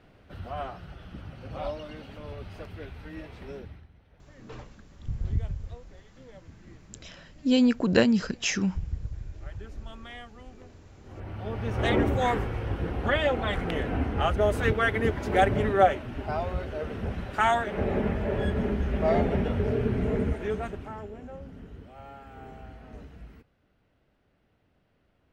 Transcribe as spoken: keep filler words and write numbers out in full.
Wow. All of it, no, except for a three inch lid. Я никуда не хочу. This eighty-four Ram Wagoneer. I was gonna say Wagoneer, but you gotta get it right. Power everything. Power. Power windows. Still got the power windows?